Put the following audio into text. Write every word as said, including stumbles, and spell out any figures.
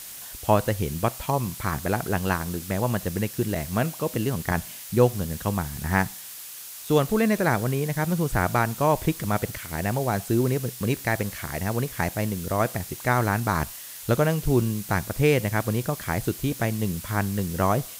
พอจะเห็นบอททอมผ่านไปแล้วลางๆหรือแม้ว่ามันจะไม่ได้ขึ้นแรงมันก็เป็นเรื่องของการโยกเงินกันเข้ามานะฮะส่วนผู้เล่นในตลาดวันนี้นะครับนักทุนสถาบันก็พลิกกลับมาเป็นขายนะเมื่อวานซื้อวันนี้วันนี้กลายเป็นขายนะครับวันนี้ขายไปหนึ่งร้อยแปดสิบเก้าล้านบาทแล้วก็นักทุนต่างประเทศนะครับวันนี้ก็ขายสุทธิไป หนึ่งพันหนึ่งร้อย